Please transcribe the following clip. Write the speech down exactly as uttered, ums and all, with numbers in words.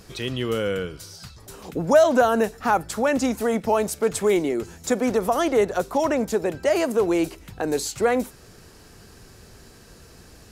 Continuous. Well done, have twenty-three points between you, to be divided according to the day of the week and the strength